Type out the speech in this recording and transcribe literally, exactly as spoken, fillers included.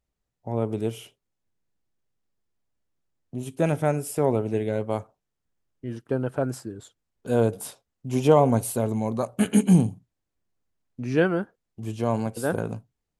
Olabilir. Yüzüklerin Efendisi olabilir galiba. Yüzüklerin Efendisi diyorsun. Evet. Cüce olmak isterdim orada. Cüce mi? Cüce olmak Neden? isterdim.